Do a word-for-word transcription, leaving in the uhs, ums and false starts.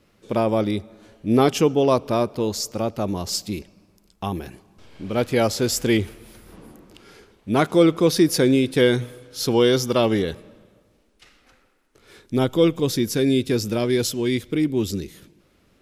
Správali, na čo bola táto strata masti. Amen. Bratia a sestry, nakoľko si ceníte svoje zdravie? Nakoľko si ceníte zdravie svojich príbuzných?